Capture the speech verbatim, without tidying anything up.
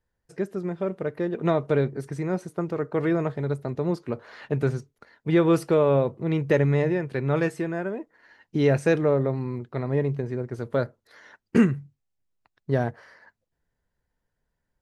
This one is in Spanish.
Es que esto es mejor para aquello. No, pero es que si no haces tanto recorrido no generas tanto músculo. Entonces, yo busco un intermedio entre no lesionarme y hacerlo lo m- con la mayor intensidad que se pueda. Ya.